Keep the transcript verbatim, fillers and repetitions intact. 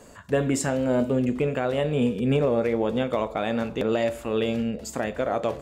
dan bisa ngetunjukin kalian nih, ini loh rewardnya kalau kalian nanti leveling striker atau